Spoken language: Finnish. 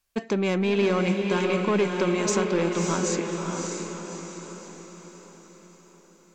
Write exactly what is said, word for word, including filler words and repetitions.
Työttömiä miljoonittain ja kodittomia satoja tuhansia.